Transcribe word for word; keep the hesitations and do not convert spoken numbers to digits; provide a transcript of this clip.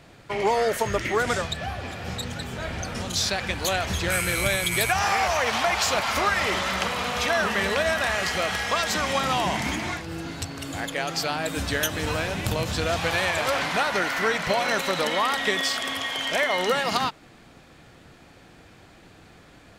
Roll from the perimeter. One second left. Jeremy Lin get. Oh, he makes a three. Jeremy Lin as the buzzer went off. Back outside to Jeremy Lin, floats it up and in. Another three-pointer for the Rockets. They are red hot.